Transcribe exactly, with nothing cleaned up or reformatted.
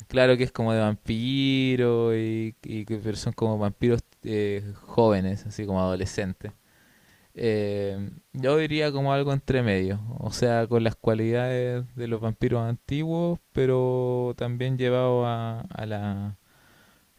Claro que es como de vampiro y, y que pero son como vampiros eh, jóvenes, así como adolescentes. Eh, yo diría como algo entre medio, o sea, con las cualidades de los vampiros antiguos, pero también llevado a, a la,